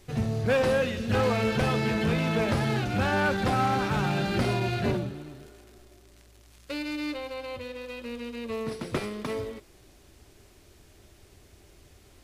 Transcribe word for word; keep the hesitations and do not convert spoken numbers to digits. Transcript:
Hey, you know I love you, baby. That's why I'm your fool.